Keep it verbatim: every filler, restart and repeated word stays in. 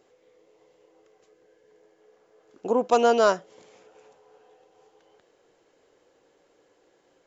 группа на на